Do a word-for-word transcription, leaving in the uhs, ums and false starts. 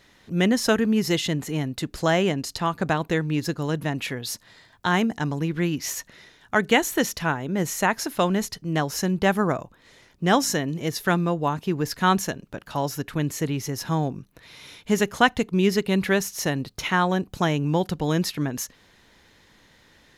Minnesota musicians in to play and talk about their musical adventures. I'm Emily Reese. Our guest this time is saxophonist Nelson Devereaux. Nelson is from Milwaukee, Wisconsin, but calls the Twin Cities his home. His eclectic music interests and talent playing multiple instruments